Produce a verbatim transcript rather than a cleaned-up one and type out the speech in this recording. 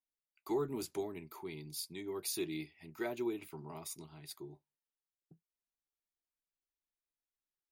Gordon was born in Queens, New York City and graduated from Roslyn High School.